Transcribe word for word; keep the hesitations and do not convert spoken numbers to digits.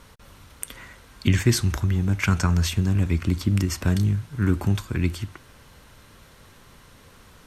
Il fait son premier match international avec l'équipe d'Espagne le contre l'équipe.